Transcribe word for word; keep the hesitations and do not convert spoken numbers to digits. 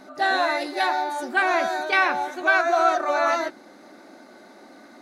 Та я в гостях свого рода.